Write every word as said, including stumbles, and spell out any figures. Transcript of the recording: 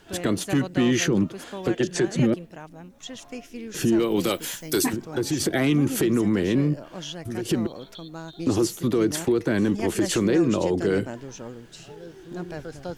Das ist ganz typisch und da gibt es jetzt nur vier oder das, das ist ein Phänomen. Welche hast du da jetzt vor deinem professionellen Auge?